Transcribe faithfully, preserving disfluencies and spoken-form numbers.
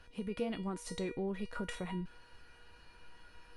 He began at once to do all he could for him.